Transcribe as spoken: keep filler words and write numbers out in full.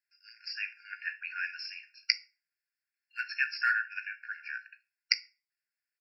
the same content behind the scenes. Let's get started with a new project.